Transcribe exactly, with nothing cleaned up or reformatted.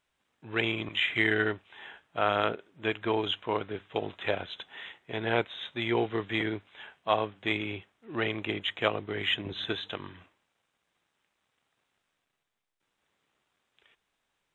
range here uh, that goes for the full test. And that's the overview of the rain gauge calibration system.